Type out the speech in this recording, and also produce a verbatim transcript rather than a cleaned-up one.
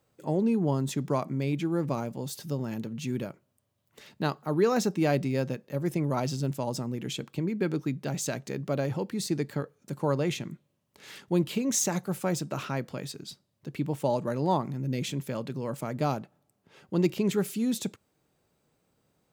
the only ones who brought major revivals to the land of Judah. Now, I realize that the idea that everything rises and falls on leadership can be biblically dissected, but I hope you see the, cor- the correlation. When kings sacrificed at the high places, the people followed right along, and the nation failed to glorify God. When the kings refused to